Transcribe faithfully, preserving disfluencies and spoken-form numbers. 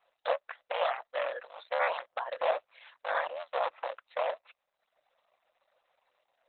expiace různé barvy, různé funkce.